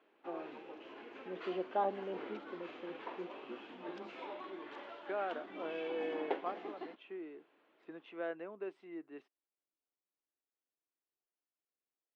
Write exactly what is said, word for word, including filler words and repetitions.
Não seja carne nem pizza, mas cara, é, particularmente, se não tiver nenhum desse, desse